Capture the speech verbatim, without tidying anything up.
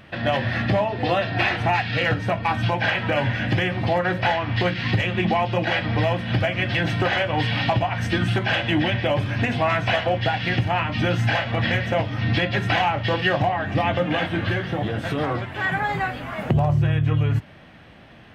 No, cold blood, nice hot hair, so I smoke endo. Spin corners on foot daily while the wind blows. Banging instrumentals, I boxed in some innuendos. These lines travel back in time just like Memento. Then it's live from your hard drive and residential. Yes, sir. Los Angeles.